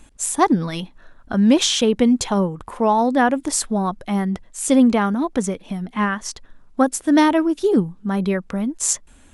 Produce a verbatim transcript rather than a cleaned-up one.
Suddenly, a misshapen toad crawled out of the swamp and, sitting down opposite him, asked, "What's the matter with you, my dear prince?"